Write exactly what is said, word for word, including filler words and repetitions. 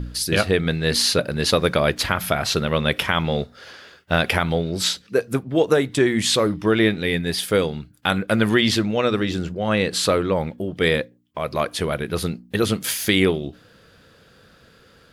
It's yep. him and this uh, and this other guy, Tafas, and they're on their camel uh, camels. The, the, what they do so brilliantly in this film, and, and the reason, one of the reasons why it's so long, albeit I'd like to add, it doesn't it doesn't feel